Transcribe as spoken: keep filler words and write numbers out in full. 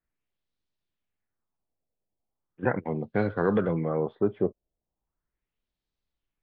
لا، ما هو المكنسة الكهرباء لو ما وصلتش